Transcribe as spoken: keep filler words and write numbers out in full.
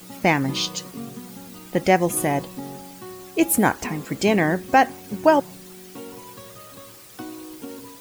famished. The devil said, "It's not time for dinner, but, well,